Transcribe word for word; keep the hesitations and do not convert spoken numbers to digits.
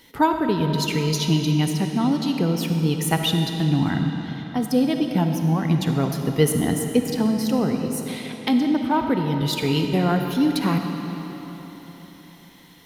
Property industry is changing as technology goes from the exception to the norm. As data becomes more integral to the business, it's telling stories. And in the property industry, there are few tactics